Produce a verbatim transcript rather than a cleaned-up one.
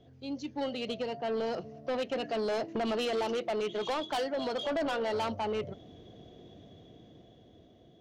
இஞ்சி பூண்டு இடிக்கிற கல்லு, துவைக்கிற கல்லு, இந்த மாதிரி எல்லாமே பண்ணிட்டு இருக்கோம். கல்வி முதற்கொண்டு நாங்க எல்லாம் பண்ணிட்டு இருக்கோம்.